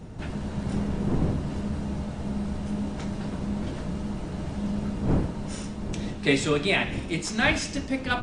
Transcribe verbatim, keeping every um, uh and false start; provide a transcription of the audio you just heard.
Okay, so again, it's nice to pick up